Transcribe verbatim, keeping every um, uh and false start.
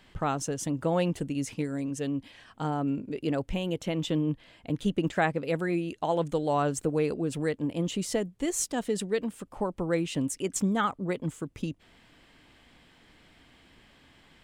process and going to these hearings and, um, you know, paying attention and keeping track of every all of the laws the way it was written. And she said, this stuff is written for corporations. It's not written for people.